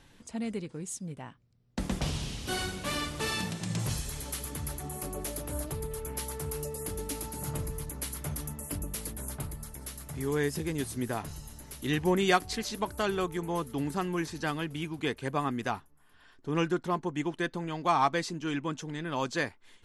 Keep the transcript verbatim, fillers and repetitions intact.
전해드리고 있습니다. 비오에이 세계뉴스입니다. 일본이 약 칠십억 달러 규모 농산물 시장을 미국에 개방합니다. 도널드 트럼프 미국 대통령과 아베 신조 일본 총리는 어제